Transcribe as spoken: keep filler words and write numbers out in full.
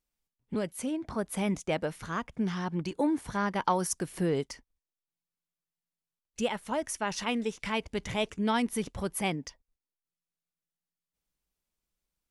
Nur zehn Prozent der Befragten haben die Umfrage ausgefüllt. Die Erfolgswahrscheinlichkeit beträgt neunzig Prozent.